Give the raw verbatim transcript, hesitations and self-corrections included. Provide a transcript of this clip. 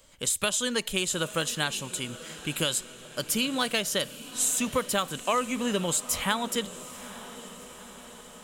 especially in the case of the French national team, because a team, like I said, super talented, arguably the most talented